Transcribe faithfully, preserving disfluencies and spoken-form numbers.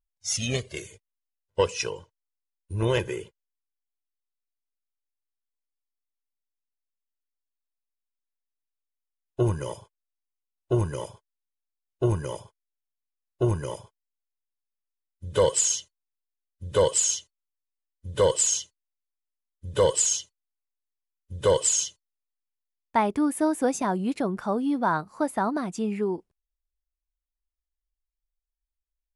siete, ocho, nueve. Uno, uno, uno, uno. Dos, dos, dos, dos, dos。百度搜索小语种口语网或扫码进入。